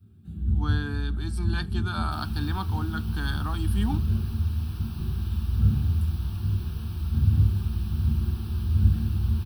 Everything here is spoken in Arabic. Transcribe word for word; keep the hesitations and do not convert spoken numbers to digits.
وباذن الله كده اكلمك اقول لك رايي فيهم.